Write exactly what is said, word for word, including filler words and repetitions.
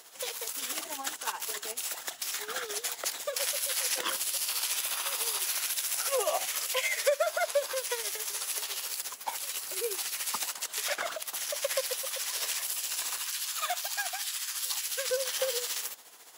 You in one spot, okay?